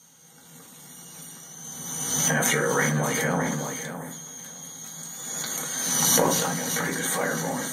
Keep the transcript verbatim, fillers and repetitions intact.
After it rained like hell, rained like hell. Well, I got a pretty good fire going.